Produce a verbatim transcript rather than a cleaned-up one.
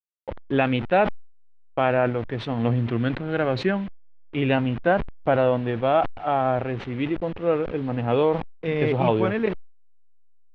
la mitad para lo que son los instrumentos de grabación y la mitad para donde va a recibir y controlar el manejador eh, de esos audios.